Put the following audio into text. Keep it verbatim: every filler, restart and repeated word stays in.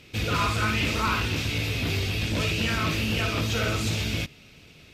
Lass an den Rand, und hier auf die Irrtürs.